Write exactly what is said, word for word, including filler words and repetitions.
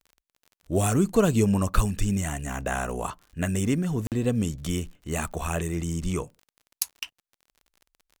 Waru ikũragio mũno kaunti-inĩ ya Nyandarua na nĩ irĩ mĩhũthĩrĩre mĩingĩ ya kũharĩrĩria irio.